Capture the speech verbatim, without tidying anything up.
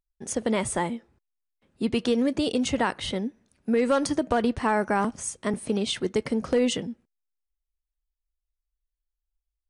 of an essay. You begin with the introduction, move on to the body paragraphs, and finish with the conclusion.